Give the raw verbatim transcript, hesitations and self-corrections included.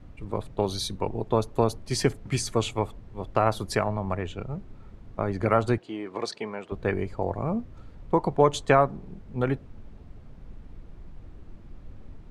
в този си бъбъл. Тоест, тоест ти се вписваш в, в тази социална мрежа, а, изграждайки връзки между тебе и хора. Толкова повече тя, нали,